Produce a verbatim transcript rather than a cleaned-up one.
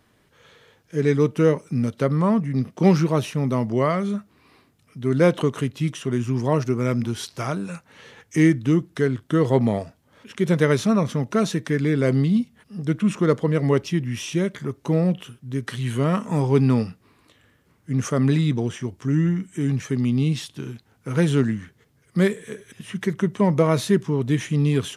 Elle est l'auteur notamment d'une conjuration d'Amboise, de lettres critiques sur les ouvrages de Madame de Staël et de quelques romans. Ce qui est intéressant dans son cas, c'est qu'elle est l'amie de tout ce que la première moitié du siècle compte d'écrivains en renom. Une femme libre au surplus et une féministe résolue. Mais je suis quelque peu embarrassé pour définir